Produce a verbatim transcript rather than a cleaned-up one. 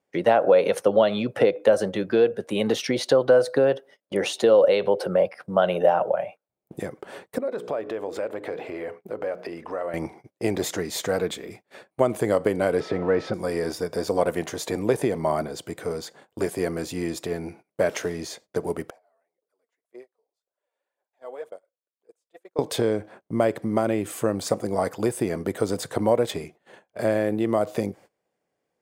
That way, if the one you pick doesn't do good, but the industry still does good, you're still able to make money that way. Yeah. Can I just play devil's advocate here about the growing industry strategy? One thing I've been noticing recently is that there's a lot of interest in lithium miners because lithium is used in batteries that will be powering electric vehicles. However, it's difficult to make money from something like lithium because it's a commodity. And you might think,